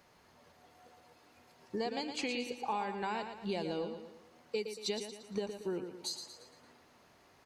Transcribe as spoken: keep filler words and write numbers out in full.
Lemon trees are not yellow, it's just the fruit.